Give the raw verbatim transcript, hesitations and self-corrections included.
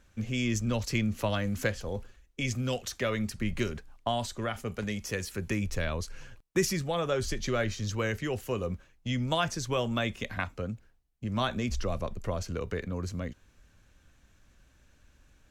he is not in fine fettle, is not going to be good. Ask Rafa Benitez for details. This is one of those situations where if you're Fulham, you might as well make it happen. You might need to drive up the price a little bit in order to make